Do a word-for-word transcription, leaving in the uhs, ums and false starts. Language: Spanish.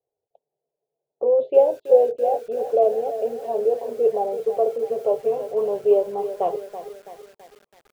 Rusia, Suecia y Ucrania, en cambio, confirmaron su participación unos días más tarde.